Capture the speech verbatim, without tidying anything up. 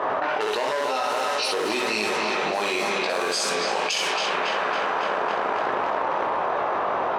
Od onoga što vidi moji telesni oči.